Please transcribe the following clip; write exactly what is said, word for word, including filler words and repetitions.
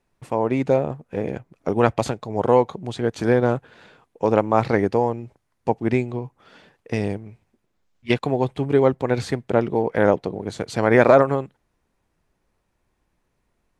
favoritas. Eh, algunas pasan como rock, música chilena, otras más reggaetón, pop gringo. em, y es como costumbre igual poner siempre algo en el auto, como que se, se me haría raro, ¿no?